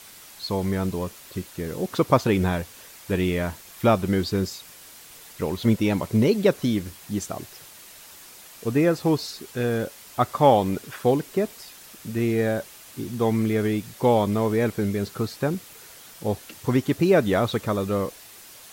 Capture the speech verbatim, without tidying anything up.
som jag ändå tycker också passar in här, där det är fladdermusens roll som inte är enbart negativ gestalt. Och dels hos eh, Akan-folket, det, de lever i Ghana och vid Elfenbenskusten, och på Wikipedia så kallar de,